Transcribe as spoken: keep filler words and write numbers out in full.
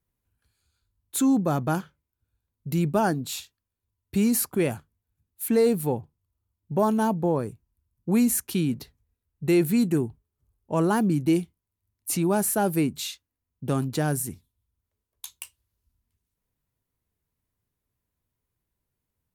two Baba, D'banj, P-Square, Flavour, Burna Boy, Wizkid, Davido, Olamide, Tiwa Savage, Don Jazzy.